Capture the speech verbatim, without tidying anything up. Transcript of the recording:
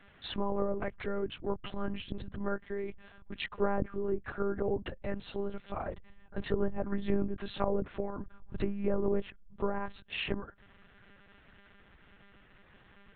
Smaller electrodes were plunged into the mercury, which gradually curdled and solidified until it had resumed its solid form with a yellowish brass shimmer.